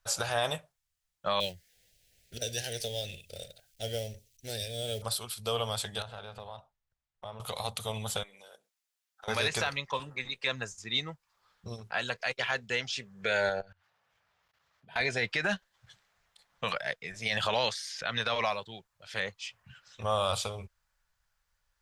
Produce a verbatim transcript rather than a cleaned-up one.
اسلحه يعني. اه. لا دي حاجه طبعا، آه، حاجه ما يعني انا لو مسؤول في الدوله ما اشجعش عليها طبعا. واعمل احط قانون مثلا، آه، حاجه هما زي لسه كده. عاملين قانون جديد كده منزلينه. مم. قال لك اي حد يمشي ب- بحاجه زي كده، يعني خلاص امن دوله على طول ما فيهاش. ما عشان